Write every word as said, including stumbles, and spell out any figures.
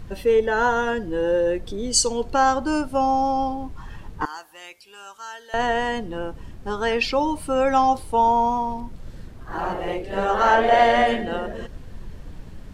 fait l'âne qui sont par devant, avec leur haleine réchauffe l'enfant, avec leur haleine